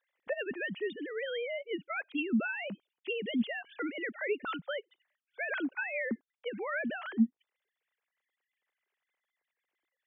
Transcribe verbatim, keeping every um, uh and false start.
Fab Adventures in Aurelia is brought to you by Keith and Jeff from Interparty Conflict, Fred on Fire, If War Dawn.